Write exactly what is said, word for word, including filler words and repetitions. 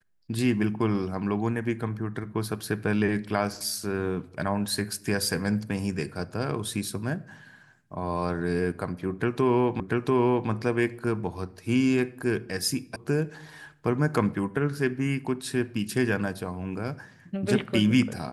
जी बिल्कुल, हम लोगों ने भी कंप्यूटर को सबसे पहले क्लास अराउंड सिक्स्थ या सेवेंथ में ही देखा था, उसी समय। और कंप्यूटर तो कंप्यूटर तो मतलब एक बहुत ही एक ऐसी पर मैं कंप्यूटर से भी कुछ पीछे जाना चाहूँगा। जब बिल्कुल टीवी बिल्कुल। था,